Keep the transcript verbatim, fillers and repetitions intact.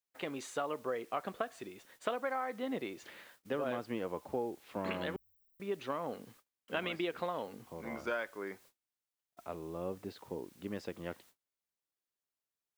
can we celebrate our complexities, celebrate our identities? That but reminds me of a quote from... Be a drone. I mean, be a clone. Hold on. Exactly. I love this quote. Give me a second, y'all.